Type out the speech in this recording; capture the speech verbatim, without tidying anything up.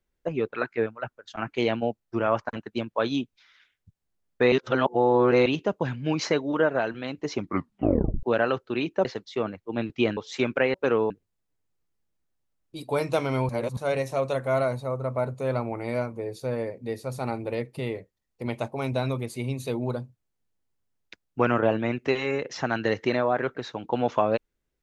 y otra la que vemos las personas que ya hemos durado bastante tiempo allí. Pero no, por turistas, pues es muy segura realmente, siempre fuera los turistas, excepciones, tú me entiendes, siempre hay, pero Y cuéntame, me gustaría saber esa otra cara, esa otra parte de la moneda, de ese, de esa San Andrés que, que me estás comentando que sí es insegura. bueno, realmente San Andrés tiene barrios que son como favelas,